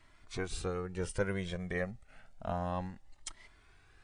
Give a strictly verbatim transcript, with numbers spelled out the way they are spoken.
just so just a revision there. Um,